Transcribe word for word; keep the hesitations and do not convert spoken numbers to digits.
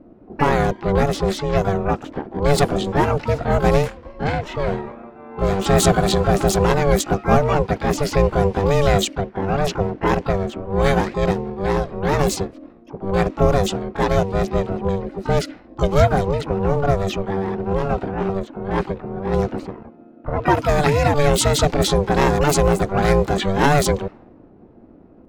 But we will see see other rocks. Esa presentaron Cliff Arbery. Ah, sí. El C se presentó esta semana en Estocolmo ante casi cincuenta mil espectadores como parte de su nueva gira mundial Renaissance, su primer tour en solitario desde dos mil dieciséis, que lleva el mismo nombre de su galardonado trabajo discográfico del año pasado. Como parte de la gira, Beyoncé se presentará además en más de cuarenta ciudades, incluyendo